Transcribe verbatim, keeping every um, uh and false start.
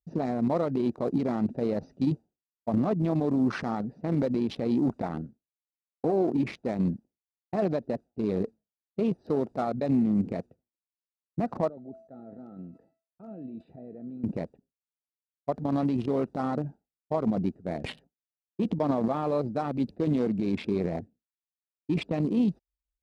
Izrael maradéka iránt fejez ki a nagy nyomorúság szenvedései után. Ó Isten, elvetettél, szétszórtál bennünket, megharagudtál ránk, állíts helyre minket. hatvanadik Zsoltár, harmadik vers. Itt van a válasz Dávid könyörgésére. Isten így